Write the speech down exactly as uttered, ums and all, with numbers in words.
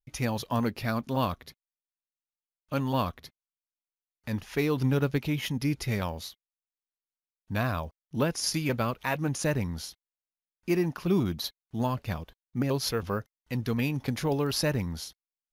Details on account locked, unlocked, and failed notification details. Now, let's see about admin settings. It includes lockout, mail server, and domain controller settings.